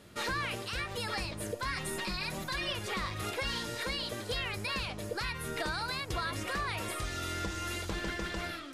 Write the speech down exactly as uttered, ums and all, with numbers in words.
Park, ambulance, bus, and fire truck. Clean, clean, here and there. Let's go and wash cars.